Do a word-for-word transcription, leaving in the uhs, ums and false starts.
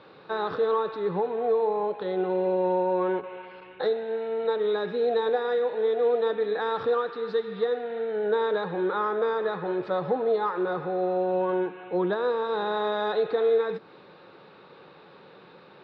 بالآخرة هم يوقنون إن الذين لا يؤمنون بالآخرة زينا لهم أعمالهم فهم يعمهون أولئك الذين